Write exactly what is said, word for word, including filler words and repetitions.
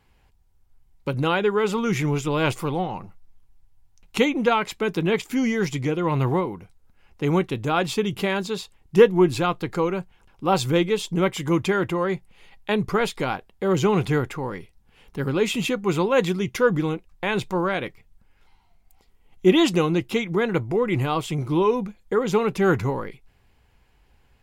But neither resolution was to last for long. Kate and Doc spent the next few years together on the road. They went to Dodge City, Kansas, Deadwood, South Dakota, Las Vegas, New Mexico Territory, and Prescott, Arizona Territory. Their relationship was allegedly turbulent and sporadic. It is known that Kate rented a boarding house in Globe, Arizona Territory.